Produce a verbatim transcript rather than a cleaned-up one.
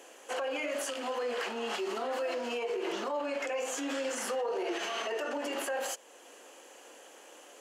Появятся новые книги, новые мебель, новые красивые зоны. Это будет совсем...